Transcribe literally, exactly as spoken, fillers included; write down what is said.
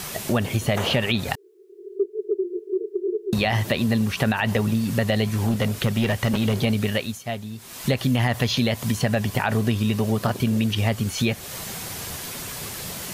وانحسار الشرعية، فإن المجتمع الدولي بذل جهودا كبيرة إلى جانب الرئيس هادي، لكنها فشلت بسبب تعرضه لضغوطات من جهات سياسية